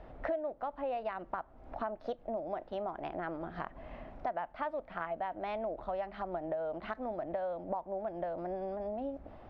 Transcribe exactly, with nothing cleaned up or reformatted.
คือหนูก็พยายามปรับความคิดหนูเหมือนที่หมอแนะนำอะค่ะแต่แบบถ้าสุดท้ายแบบแม่หนูเขายังทำเหมือนเดิมทักหนูเหมือนเดิมบอกหนูเหมือนเดิมมันมันไม่